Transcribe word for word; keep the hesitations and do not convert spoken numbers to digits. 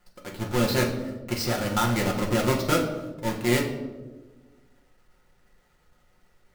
Aquí puede ser que se arremangue la propia Rockstar o que